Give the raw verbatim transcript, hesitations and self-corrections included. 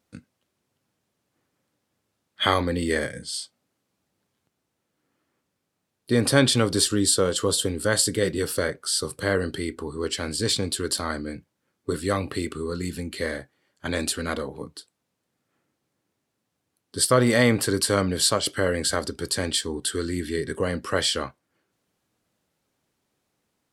How many years? The intention of this research was to investigate the effects of pairing people who are transitioning to retirement with young people who are leaving care and entering adulthood. The study aimed to determine if such pairings have the potential to alleviate the growing pressure